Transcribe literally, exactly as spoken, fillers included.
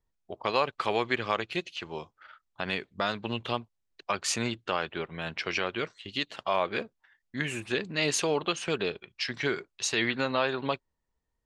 O kadar kaba bir hareket ki bu. Hani ben bunu tam aksini iddia ediyorum. Yani çocuğa diyorum ki git abi yüz yüze neyse orada söyle. Çünkü sevgiliden ayrılmak